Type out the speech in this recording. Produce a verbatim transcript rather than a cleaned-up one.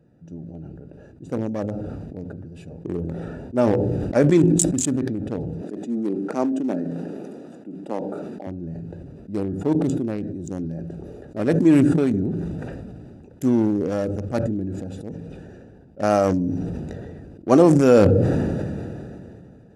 to one hundred. Mister Mabala, welcome to the show. Yeah. Now, I've been specifically told that you will come tonight to talk on land. Your focus tonight is on land. Now, let me refer you to uh, the party manifesto. Um, one of the